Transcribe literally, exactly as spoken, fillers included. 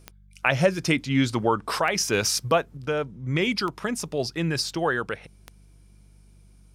I hesitate to use the word crisis, but the major principles in this story are behaving.